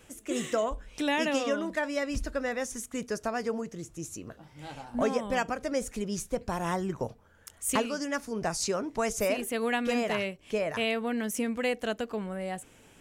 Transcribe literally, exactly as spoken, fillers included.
escrito claro. y que yo nunca había visto que me habías escrito. Estaba yo muy tristísima. No. Oye, pero aparte me escribiste para algo. Sí. ¿Algo de una fundación? ¿Puede ser? Sí, seguramente. ¿Qué era? ¿Qué era? Eh, bueno, siempre trato como de